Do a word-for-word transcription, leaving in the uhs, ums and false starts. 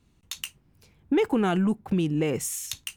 make una look me less.